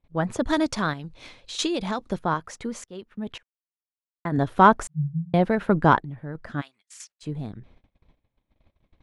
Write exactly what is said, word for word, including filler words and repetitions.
Once upon a time, she had helped the fox to escape from a tree, and the fox had never forgotten her kindness to him.